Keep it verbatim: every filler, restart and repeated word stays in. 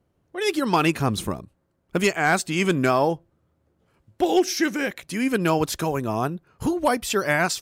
Where do you think your money comes from? Have you asked? Do you even know? Bolshevik! Do you even know what's going on? Who wipes your ass